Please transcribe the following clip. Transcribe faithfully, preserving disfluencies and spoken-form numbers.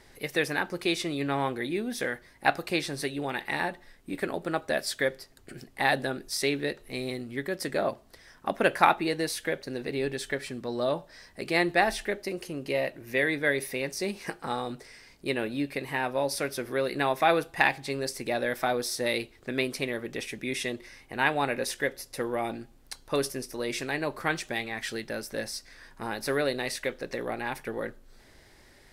If there's an application you no longer use or applications that you want to add, you can open up that script, add them, save it, and you're good to go. I'll put a copy of this script in the video description below. Again, bash scripting can get very, very fancy. Um, you know, you can have all sorts of really... Now, if I was packaging this together, if I was, say, the maintainer of a distribution, and I wanted a script to run post-installation, I know Crunchbang actually does this. Uh, it's a really nice script that they run afterward.